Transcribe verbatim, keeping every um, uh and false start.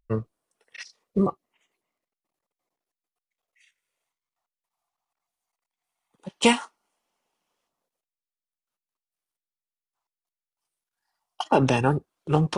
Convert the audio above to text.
Mm. Ma perché? Vabbè, non, non